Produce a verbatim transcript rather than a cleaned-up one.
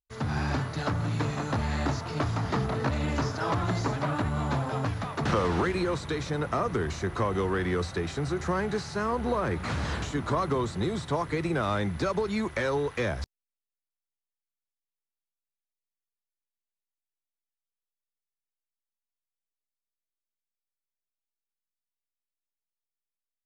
A radio station other Chicago radio stations are trying to sound like. Chicago's News Talk eighty-nine W L S.